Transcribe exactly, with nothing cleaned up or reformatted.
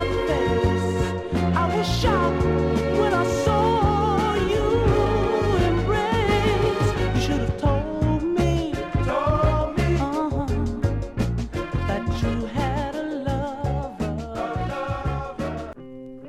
I was shocked when I saw you embrace. You should have told me, told me uh-huh, that you had a lover. A lover.